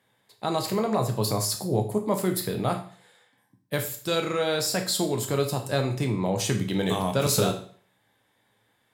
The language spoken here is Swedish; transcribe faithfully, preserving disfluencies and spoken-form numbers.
Annars kan man ibland se på sina skåkort man får utskrivna. Efter sex år ska det ha tagit en timme och tjugo minuter. Ja, och så.